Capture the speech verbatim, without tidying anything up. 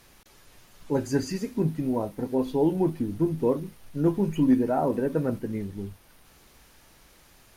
L'exercici continuat per qualsevol motiu d'un torn no consolidarà el dret a mantenir-lo.